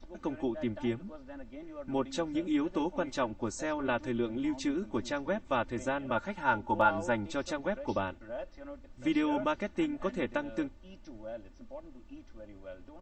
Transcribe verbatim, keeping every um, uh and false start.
Công cụ tìm kiếm. Một trong những yếu tố quan trọng của ét e o là thời lượng lưu trữ của trang web và thời gian mà khách hàng của bạn dành cho trang web của bạn. Video marketing có thể tăng tương